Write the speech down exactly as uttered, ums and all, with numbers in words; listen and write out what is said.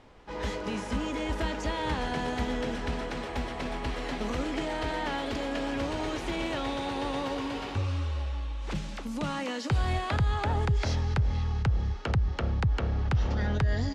Voyage, voyage.